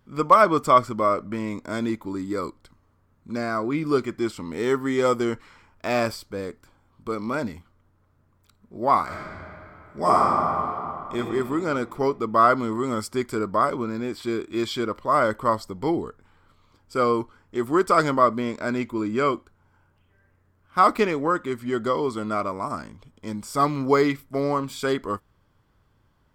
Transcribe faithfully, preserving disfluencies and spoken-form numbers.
The Bible talks about being unequally yoked. Now, we look at this from every other aspect but money. Why? Why? If if we're going to quote the Bible, if we're going to stick to the Bible, then it should it should apply across the board. So if we're talking about being unequally yoked, how can it work if your goals are not aligned in some way, form, shape, or